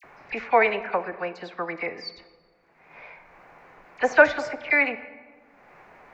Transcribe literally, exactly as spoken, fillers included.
before any COVID wages were reduced. The Social Security